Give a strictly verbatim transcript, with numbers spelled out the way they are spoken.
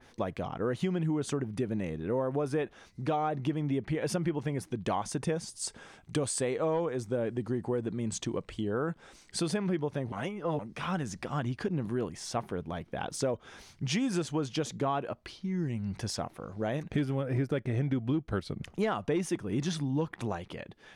like God, or a human who was sort of divinated? Or was it God giving the appear? Some people think it's the Docetists. Doseo is the, the Greek word that means to appear. So some people think, well, oh, God is God. He couldn't have really suffered like that. So Jesus was just God appearing to suffer, right? He was, one, he was like a Hindu blue person. Yeah, basically. He just looked like it.